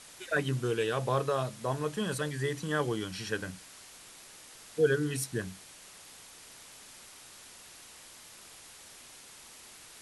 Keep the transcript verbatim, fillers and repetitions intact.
Ya gibi böyle ya. Bardağa damlatıyorsun ya sanki zeytinyağı koyuyorsun şişeden. Böyle bir viski.